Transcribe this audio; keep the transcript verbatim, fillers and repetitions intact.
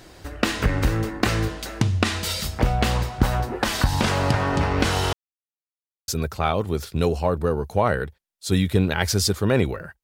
In the cloud with no hardware required, so you can access it from anywhere.